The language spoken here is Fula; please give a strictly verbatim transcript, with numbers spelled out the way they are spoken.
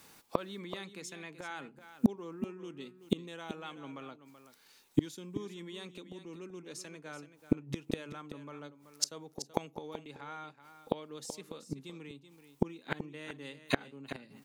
hol yimi yanke Sénégal ɓurɗo lollude innira lamɗo Mballak Youssou Ndour yimi yanke ɓurɗo lollude Sénégal no dirte lamɗo Mballak sabu ko konko waɗi ha oɗo sifa dimri ɓuri andede e aduna he